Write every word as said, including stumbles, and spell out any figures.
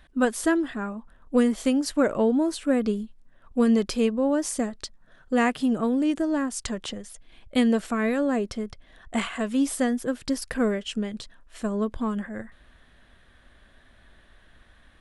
But somehow, when things were almost ready, when the table was set, lacking only the last touches, and the fire lighted, a heavy sense of discouragement fell upon her.